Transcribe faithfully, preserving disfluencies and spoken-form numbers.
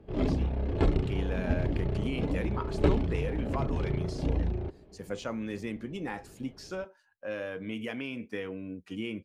Eh sì, che il, che il cliente è rimasto per il valore mensile. Se facciamo un esempio di Netflix, eh, mediamente un cliente